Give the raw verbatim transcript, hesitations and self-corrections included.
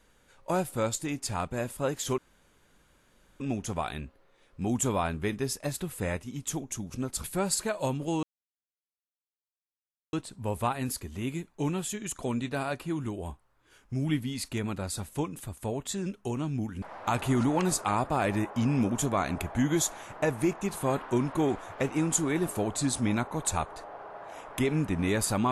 og er første etape af Frederikssund motorvejen. Motorvejen ventes at stå færdig i to tusind og tre. Først skal området, hvor vejen skal ligge, undersøges grundigt af arkæologer. Muligvis gemmer der sig fund fra fortiden under mulden. Arkæologernes arbejde, inden motorvejen kan bygges, er vigtigt for at undgå, at eventuelle fortidsminder går tabt. Gennem det nære samarbejde